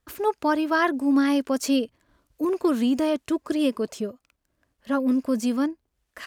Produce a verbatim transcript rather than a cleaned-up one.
आफ्नो परिवार गुमाएपछि उनको हृदय टुक्रिएको थियो र उनको जीवन